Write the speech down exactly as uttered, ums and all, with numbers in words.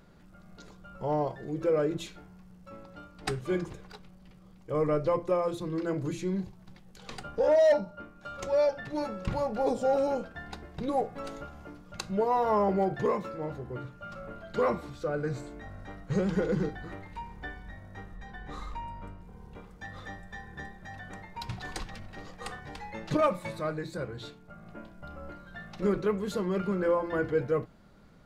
Oh, uite-l aici. Perfect. Iau adapta să nu ne împușim. Oh! Bă, bă, bă, bă, ho, ho. Nu! Mamă, praf m-a făcut. Praf s-a ales. Praf s-a ales iarăși. Nu, trebuie să merg undeva mai pe dreapta.